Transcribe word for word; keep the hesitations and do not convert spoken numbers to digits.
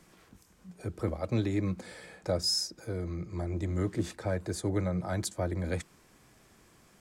äh, privaten Leben, dass äh, man die Möglichkeit des sogenannten einstweiligen Rechts